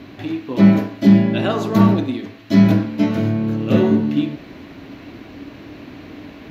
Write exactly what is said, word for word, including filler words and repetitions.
People, the hell's wrong with you? Hello, people.